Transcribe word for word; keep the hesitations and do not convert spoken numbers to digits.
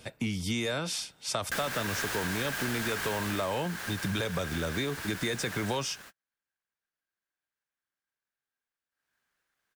υγείας σε αυτά τα νοσοκομεία που είναι για τον λαό, για την πλέμπα δηλαδή, γιατί έτσι ακριβώς